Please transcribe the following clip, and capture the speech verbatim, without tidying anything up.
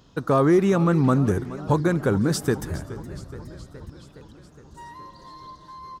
कावेरी अम्मन मंदिर होगनकल में स्थित है।